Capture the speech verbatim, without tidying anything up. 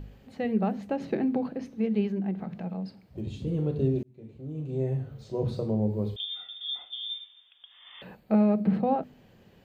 Was das für ein Buch ist, wir lesen einfach daraus. Bevor